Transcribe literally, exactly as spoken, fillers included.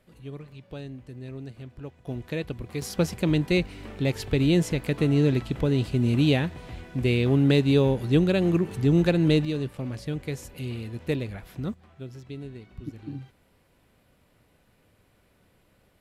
Yo creo que aquí pueden tener un ejemplo concreto, porque es básicamente la experiencia que ha tenido el equipo de ingeniería de un medio, de un gran grupo, de un gran medio de información que es eh, de Telegraph, ¿no? Entonces viene de, pues, del,